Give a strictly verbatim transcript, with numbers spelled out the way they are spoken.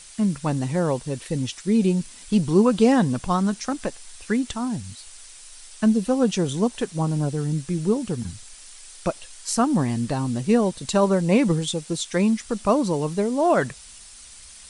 And when the herald had finished reading, he blew again upon the trumpet three times. And the villagers looked at one another in bewilderment. But some ran down the hill to tell their neighbors of the strange proposal of their lord.